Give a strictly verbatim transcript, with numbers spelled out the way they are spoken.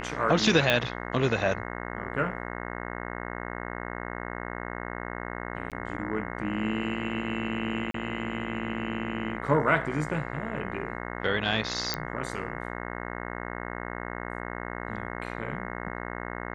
I'll do the head. I'll do the head. Okay. And you would be correct. It is the head. Very nice. Impressive. Okay.